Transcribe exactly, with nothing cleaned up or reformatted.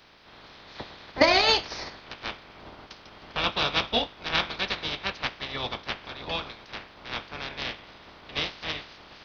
Next พอเราเปิดมาปุ๊บนะครับมันก็จะมีแค่แท็กวิดีโอกับแท็กออดิโอหนึ่งแท็กนะครับเท่านั้นเองทีนี้ไอ้